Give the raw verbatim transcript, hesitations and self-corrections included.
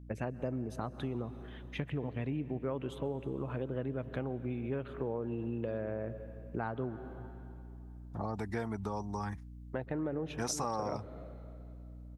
ساعات دم ساعات طينة بشكلهم غريب، وبيقعدوا يصوتوا ويقولوا حاجات غريبة، فكانوا بيخرعوا ال- العدو. اه ده جامد ده والله. ما كان ملوش يا حل اسطى. بصراحة.